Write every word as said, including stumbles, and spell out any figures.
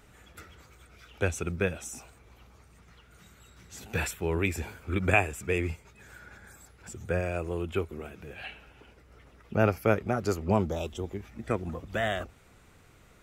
Best of the best. It's the best for a reason. We're the baddest, baby. That's a bad little joker right there. Matter of fact, not just one bad joker. You're talking about bad.